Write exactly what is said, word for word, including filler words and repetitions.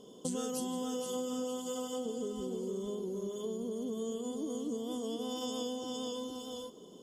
مرا